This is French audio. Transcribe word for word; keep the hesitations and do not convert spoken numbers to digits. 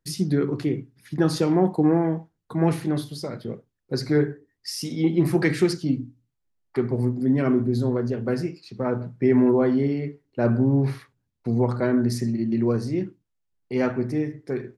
aussi de, OK, financièrement, comment, comment je finance tout ça, tu vois? Parce que si, il, il me faut quelque chose qui, que pour venir à mes besoins, on va dire, basiques. Je sais pas, payer mon loyer, la bouffe, pouvoir quand même laisser les, les loisirs. Et à côté,